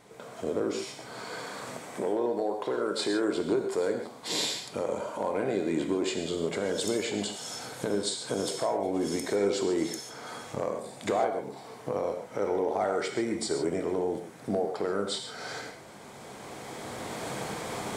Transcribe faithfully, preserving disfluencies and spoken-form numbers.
Uh, there's a little more clearance here is a good thing uh, on any of these bushings in the transmissions, and it's, and it's probably because we uh, drive them uh, at a little higher speeds that we need a little more clearance.